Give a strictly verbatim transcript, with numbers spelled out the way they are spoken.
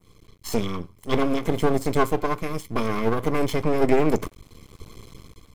So, I'm not going to turn this into a football cast, but I recommend checking out a game. The